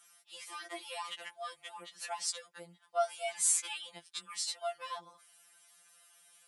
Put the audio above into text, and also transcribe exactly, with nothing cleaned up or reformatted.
He thought that he had but one door to thrust open, while he had a skein of doors to unravel.